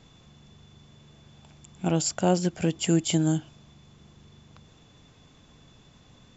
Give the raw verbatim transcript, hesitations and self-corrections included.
рассказы про титюнина